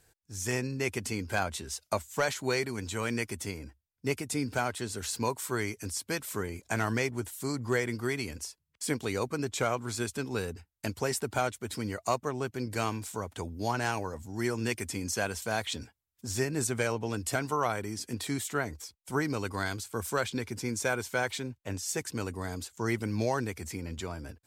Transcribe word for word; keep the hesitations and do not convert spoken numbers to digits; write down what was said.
Zyn nicotine pouches, a fresh way to enjoy nicotine. Nicotine pouches are smoke-free and spit-free and are made with food-grade ingredients. Simply open the child-resistant lid and place the pouch between your upper lip and gum for up to one hour of real nicotine satisfaction. Zyn is available in ten varieties and two strengths, three milligrams for fresh nicotine satisfaction and six milligrams for even more nicotine enjoyment.